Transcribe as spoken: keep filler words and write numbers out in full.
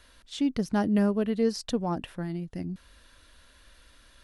She does not know what it is to want for anything.